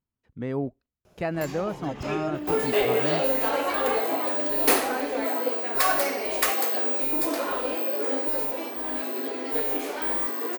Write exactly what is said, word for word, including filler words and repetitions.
Mais au Canada, si on prend toutes les provinces...